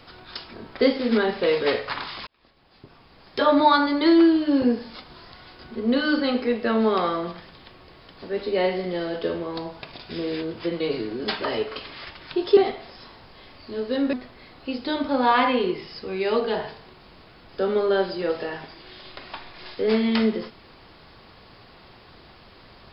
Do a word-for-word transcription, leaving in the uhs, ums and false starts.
This is my favorite. Domo on the news! The news anchor Domo. I bet you guys know Domo knew the news. Like, he can't. November, he's doing Pilates or yoga. Domo loves yoga. Then,